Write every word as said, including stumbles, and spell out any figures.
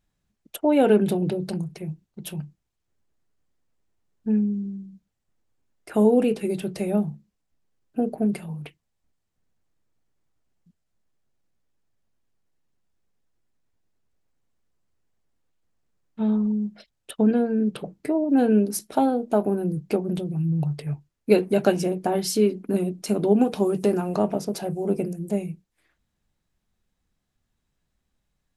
초여름 정도였던 것 같아요. 그쵸? 음, 겨울이 되게 좋대요. 홍콩 겨울이. 아, 저는 도쿄는 습하다고는 느껴본 적이 없는 것 같아요. 이게 약간 이제 날씨, 네, 제가 너무 더울 땐 안 가봐서 잘 모르겠는데,